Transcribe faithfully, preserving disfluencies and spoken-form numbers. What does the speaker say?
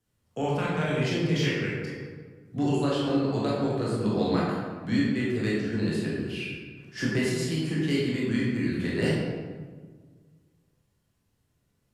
Ortak karar için teşekkür etti. Bu uzlaşmanın odak noktasında olmak büyük bir teveccühün eseridir. Şüphesiz ki Türkiye gibi büyük bir ülkede